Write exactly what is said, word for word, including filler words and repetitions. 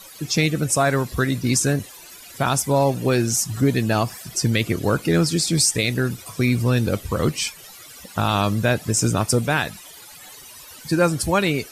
The changeup and slider were pretty decent. Fastball was good enough to make it work, and it was just your standard Cleveland approach. Um, that this is not so bad. twenty twenty,